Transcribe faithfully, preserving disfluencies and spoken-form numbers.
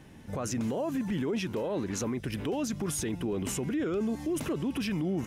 Quase nove bilhões de dólares, aumento de doze por cento ano sobre ano, os produtos de nuvem.